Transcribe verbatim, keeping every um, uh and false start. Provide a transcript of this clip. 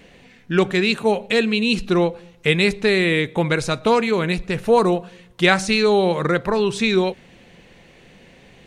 lo que dijo el ministro en este conversatorio, en este foro que ha sido reproducido